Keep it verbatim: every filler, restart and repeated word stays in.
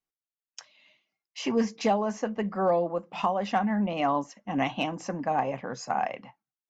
She was jealous of the girl with polish on her nails and a handsome guy at her side.